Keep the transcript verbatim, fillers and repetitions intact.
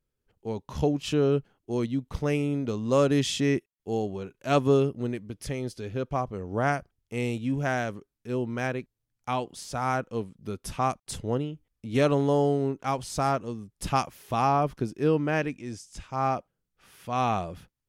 or culture, or you claim to love this shit or whatever when it pertains to hip hop and rap, and you have Illmatic outside of the top twenty, yet alone outside of the top five, because Illmatic is top five